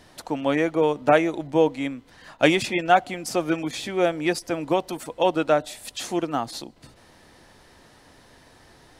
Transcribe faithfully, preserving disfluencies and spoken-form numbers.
mojego daję ubogim, a jeśli na kim co wymusiłem, jestem gotów oddać w czwórnasób.